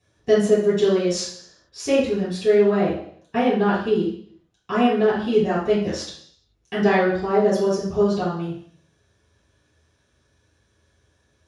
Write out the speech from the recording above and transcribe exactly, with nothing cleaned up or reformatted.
Then said Virgilius, Say to him straightway, I am not he, I am not he thou thinkest. And I replied as was imposed on me.